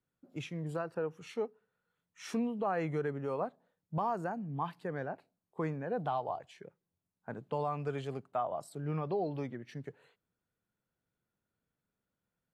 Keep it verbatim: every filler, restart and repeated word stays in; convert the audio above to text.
İşin güzel tarafı şu, şunu daha iyi görebiliyorlar. Bazen mahkemeler coinlere dava açıyor. Hani dolandırıcılık davası, Luna'da olduğu gibi çünkü